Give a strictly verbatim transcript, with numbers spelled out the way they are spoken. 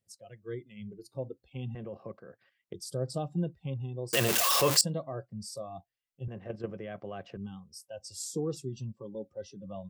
It's got a great name, but it's called the Panhandle Hooker. It starts off in the Panhandles and it hooks into Arkansas and then heads over the Appalachian Mountains. That's a source region for low pressure development.